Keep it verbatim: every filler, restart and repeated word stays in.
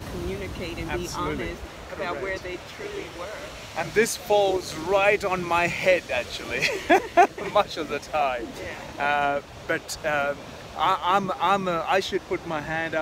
communicate and Absolutely. be honest about Correct. where they truly were. And this falls right on my head, actually, much of the time. Yeah. Uh, but uh, I, I'm, I'm a, I should put my hand up.